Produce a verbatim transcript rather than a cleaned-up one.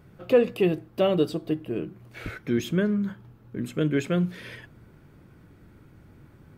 Quelques temps de ça, peut-être euh, deux semaines, une semaine, deux semaines,